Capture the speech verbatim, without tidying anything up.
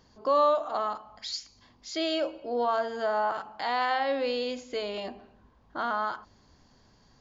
Go, uh, she was uh, everything. Uh,